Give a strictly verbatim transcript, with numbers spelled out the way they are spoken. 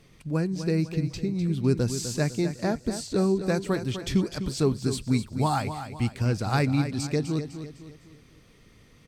Wednesday continues with a second episode. That's right, there's two episodes this week. Why? Because I need to schedule it.